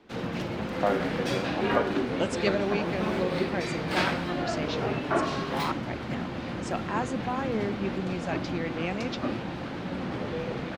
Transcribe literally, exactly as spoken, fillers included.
Let's give it a week and we'll be pricing. That conversation is a lot right now. So as a buyer, you can use that to your advantage.